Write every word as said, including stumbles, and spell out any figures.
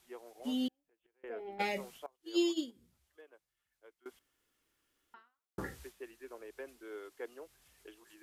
qui qui spécialisé dans les bennes de camions. Et je vous le disais,